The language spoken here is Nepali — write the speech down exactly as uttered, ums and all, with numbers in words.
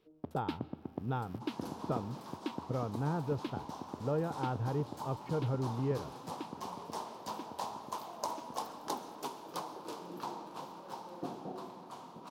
ता, नाम, तम र ना जस्ता लय आधारित अक्षरहरू लिएर